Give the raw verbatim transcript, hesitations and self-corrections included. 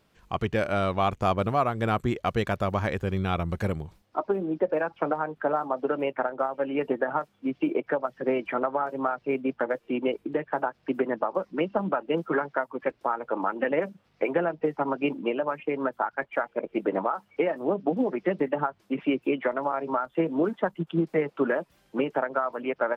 අපිට වාර්තා වනවා රංගන අපි අපේ කතාබහ එතනින් ආරම්භ කරමු. අපි මීට පෙරත් සඳහන් කළා මధుර මේ තරඟාවලිය දෙදහස් විසි එක වසරේ ජනවාරි මාසයේදී පැවැත්වීමේ ඉඩකඩක් තිබෙන බව මේ සම්බන්ධයෙන් ශ්‍රී ලංකා ක්‍රිකට් පාලක මණ්ඩලය එංගලන්තයේ සමගින් නිල වශයෙන්ම සාකච්ඡා කර තිබෙනවා. ඒ අනුව බොහෝ විට දෙදහස් විසි එකේ ජනවාරි මාසයේ මුල් සති කිහිපය තුළ මේ තරඟාවලිය පැවැත්වීමේ